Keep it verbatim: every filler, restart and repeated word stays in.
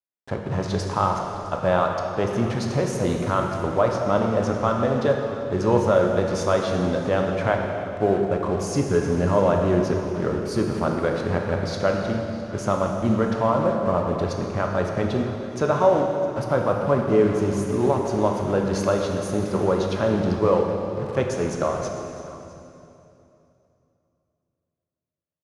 It has just passed about best interest tests, so you can't sort of waste money as a fund manager. There's also legislation down the track for what they call S I P Rs, and the whole idea is that if you're a super fund, you actually have to have a strategy for someone in retirement rather than just an account-based pension. So the whole, I suppose my point there is there's lots and lots of legislation that seems to always change as well. It affects these guys.